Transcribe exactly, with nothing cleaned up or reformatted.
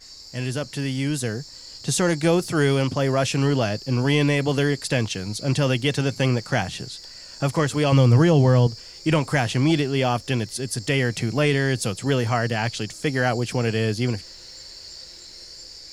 and it is up to the user to sort of go through and play Russian roulette and re-enable their extensions until they get to the thing that crashes. Of course, we all know in the real world, you don't crash immediately often. It's it's a day or two later, so it's really hard to actually figure out which one it is, even if